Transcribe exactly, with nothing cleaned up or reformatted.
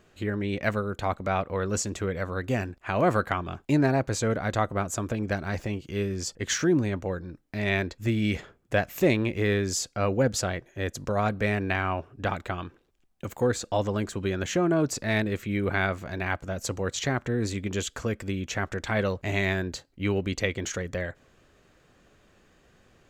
hear me ever talk about or listen to it ever again. However, comma, in that episode, I talk about something that I think is extremely important. And the that thing is a website. It's broadband now dot com. Of course, all the links will be in the show notes, and if you have an app that supports chapters, you can just click the chapter title and you will be taken straight there.